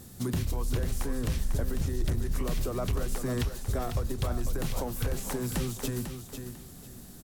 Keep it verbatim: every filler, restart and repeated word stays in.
twenty-four sexing, every day in the club, dollar pressing. Got all the bodies, them confessing. Zeus G.